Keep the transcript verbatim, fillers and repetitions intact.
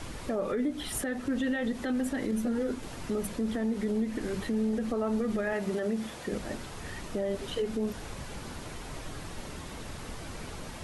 Ya öyle kişisel projeler cidden mesela insanı nasıl diyeyim, kendi günlük rutininde falan böyle bayağı dinamik tutuyor bence. Yani şey bu